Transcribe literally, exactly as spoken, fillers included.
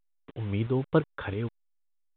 उम्मीदों पर खरे